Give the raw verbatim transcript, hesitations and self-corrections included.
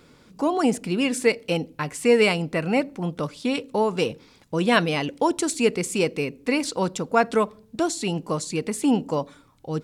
¿Cómo inscribirse? En accede a internet punto gov o llame al ocho siete siete, tres ocho cuatro, dos cinco siete cinco,